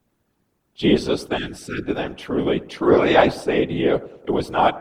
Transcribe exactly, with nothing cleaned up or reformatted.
Jesus then said to them, Truly, truly, I say to you, it was not